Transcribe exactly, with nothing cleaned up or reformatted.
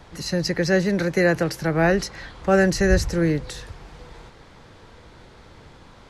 sense que s'hagin retirat els treballs, poden ser destruïts.